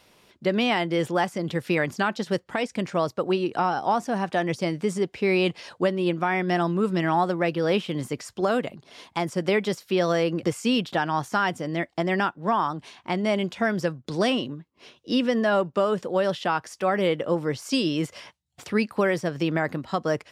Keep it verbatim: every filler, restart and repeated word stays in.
demand is less interference, not just with price controls, but we uh, also have to understand that this is a period when the environmental movement and all the regulation is exploding. And so they're just feeling besieged on all sides, and they're, and they're not wrong. And then in terms of blame, even though both oil shocks started overseas, three quarters of the American public